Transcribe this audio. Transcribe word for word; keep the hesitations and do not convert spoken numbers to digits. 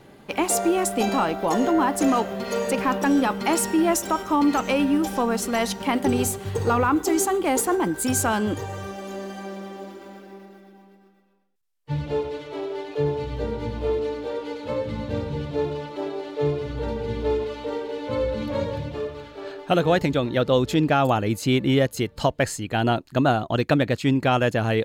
S B S 電台廣東話節目，即刻登入 sbs.com.au forward slash Cantonese， 瀏覽最新嘅新聞資訊。Hello， 各位聽眾，又到專家話你知呢一節 topic 時間啦。咁啊，我哋今日嘅專家咧就係